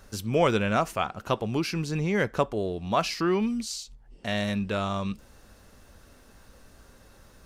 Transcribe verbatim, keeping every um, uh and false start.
is more than enough. A couple mushrooms in here, a couple mushrooms, and um,